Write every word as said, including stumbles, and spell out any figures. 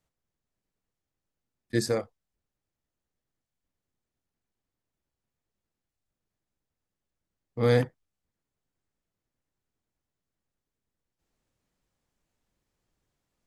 C'est ça. Ouais.